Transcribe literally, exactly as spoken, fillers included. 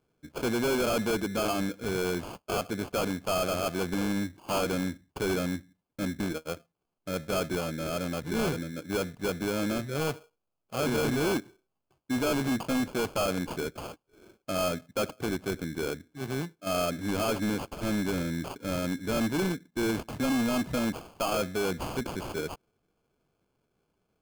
Kırgılardan Afganistan Sağlar'ın Harun Kırın Andıra Dadırana Aranadırana Dadırana Hayır Güzelliğin sağlanışık That's pretty certain good. Who has missed tendons Then this is some nonsense started successes